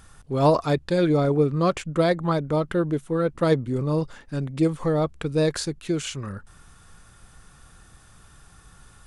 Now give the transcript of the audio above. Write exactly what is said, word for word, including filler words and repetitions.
Well, I tell you, I will not drag my daughter before a tribunal and give her up to the executioner.